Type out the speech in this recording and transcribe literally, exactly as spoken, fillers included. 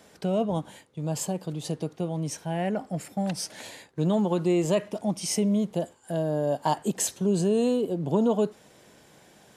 octobre, du massacre du sept octobre en Israël. En France, le nombre des actes antisémites euh, a explosé. Bruno Retailleau